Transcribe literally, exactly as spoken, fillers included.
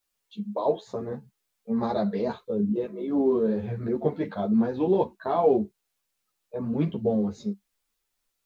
de balsa, né? Um mar aberto ali é meio, é meio complicado, mas o local é muito bom, assim.